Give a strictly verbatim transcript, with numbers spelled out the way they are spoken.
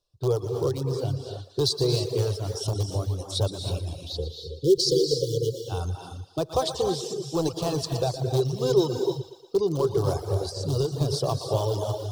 To our recordings on this day and airs on Sunday morning at seven a.m. So we're excited about it. Um, my question is, when the candidates come back, to be a little, little more direct. You know, they're kind of softball, you know.